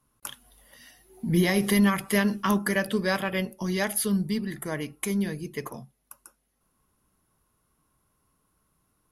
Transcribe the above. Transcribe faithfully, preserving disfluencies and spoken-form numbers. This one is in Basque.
Bi aiten artean aukeratu beharraren oihartzun biblikoari keinu egiteko.